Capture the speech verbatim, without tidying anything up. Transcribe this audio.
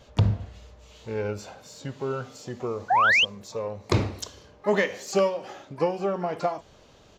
is super, super awesome. So, okay, so those are my top